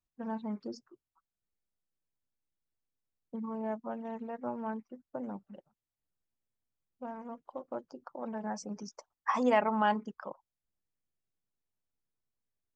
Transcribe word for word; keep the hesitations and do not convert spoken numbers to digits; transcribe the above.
Los acentos, voy a ponerle romántico, no creo. Barroco, gótico o renacentista. Ay, era romántico.